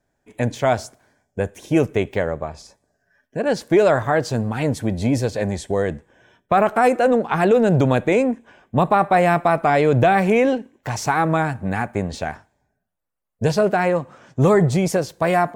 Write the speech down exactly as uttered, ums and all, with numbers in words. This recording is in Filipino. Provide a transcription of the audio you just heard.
and trust that He'll take care of us. Let us fill our hearts and minds with Jesus and His Word para kahit anong alon ang dumating, mapapayapa tayo dahil kasama natin siya. Dasal tayo, Lord Jesus, payapa